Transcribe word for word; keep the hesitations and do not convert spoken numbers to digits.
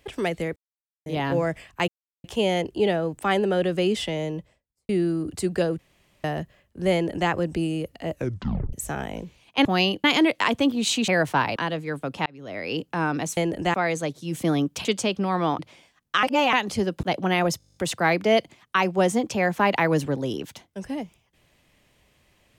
for my therapy. Yeah. Or I can't, you know, find the motivation to to go, uh, then that would be a, a sign. And point, I under, I think you should terrified out of your vocabulary. Um, as, and that, as far as like you feeling t- should take normal. I got into the like, when I was prescribed it, I wasn't terrified. I was relieved. Okay.